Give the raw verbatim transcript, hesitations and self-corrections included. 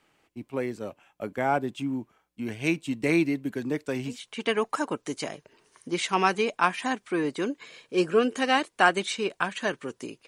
He plays a, a guy that you you hate you dated because next day he সেটা রক্ষা করতে চায় যে সমাজে আশার প্রয়োজন এই গ্রন্থাগার তাদের সেই আশার প্রতীক